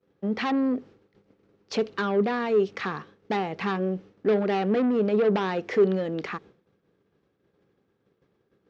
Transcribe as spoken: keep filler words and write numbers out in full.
ท่านเช็คเอาท์ได้ค่ะแต่ทางโรงแรมไม่มีนโยบายคืนเงินค่ะ